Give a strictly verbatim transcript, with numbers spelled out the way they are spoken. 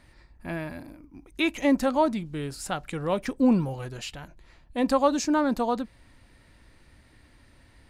یک انتقادی به سبک راک اون موقع داشتن. انتقادشون هم انتقاد